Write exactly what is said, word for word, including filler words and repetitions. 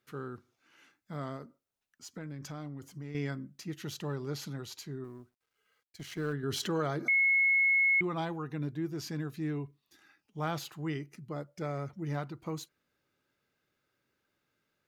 for uh, spending time with me and Teacher Story listeners to to share your story. I, you and I were going to do this interview last week, but uh, we had to post.